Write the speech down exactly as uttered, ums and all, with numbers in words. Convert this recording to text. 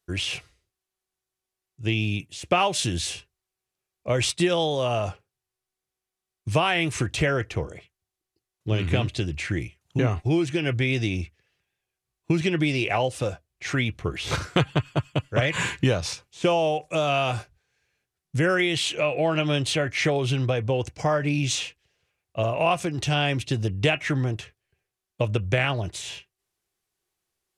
the spouses are still uh, vying for territory when mm-hmm. it comes to the tree. Who, yeah. Who's going to be the Who's going to be the alpha tree person, right? Yes. So uh, various uh, ornaments are chosen by both parties, uh, oftentimes to the detriment of the balance